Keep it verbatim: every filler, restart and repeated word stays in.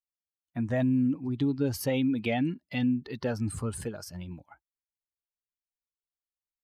And then we do the same again, and it doesn't fulfill us anymore.